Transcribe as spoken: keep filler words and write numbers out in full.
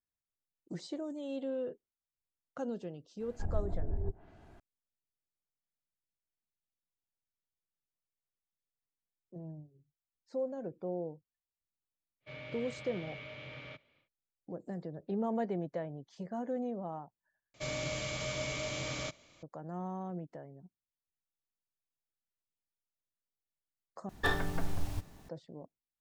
後ろにいる彼女に気を使うじゃない。うん。そうなると、どうしても、もうなんていうの、今までみたいに気軽には、るかなみたいな。か、私は。